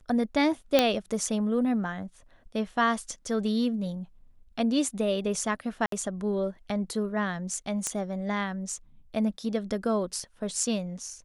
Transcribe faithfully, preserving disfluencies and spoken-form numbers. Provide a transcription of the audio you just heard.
On the tenth day of the same lunar month, they fast till the evening, and this day they sacrifice a bull and two rams and seven lambs and a kid of the goats for sins.